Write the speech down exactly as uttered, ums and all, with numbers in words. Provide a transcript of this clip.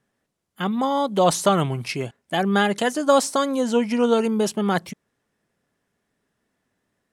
اما داستانمون چیه؟ در مرکز داستان یه زوجی رو داریم به اسم متیو